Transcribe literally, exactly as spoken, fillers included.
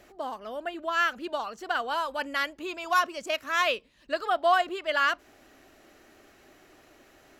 บอกแล้วว่าไม่ว่างพี่บอกแล้วใช่ป่ะว่าวันนั้นพี่ไม่ว่างพี่จะเช็คให้แล้วก็มาโบยพี่ไปรับ